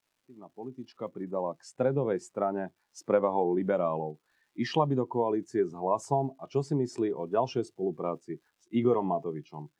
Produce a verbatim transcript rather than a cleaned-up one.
Politička pridala k stredovej strane s prevahou liberálov. Išla by do koalície s Hlasom a čo si myslí o ďalšej spolupráci s Igorom Matovičom?